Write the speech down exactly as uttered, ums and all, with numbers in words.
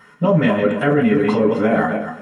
No man would ever need a cloak there.